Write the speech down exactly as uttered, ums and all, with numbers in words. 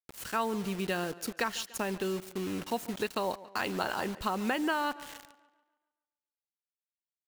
Frauen, die wieder zu Gast sein dürfen, hoffentlich auch einmal ein paar Männer.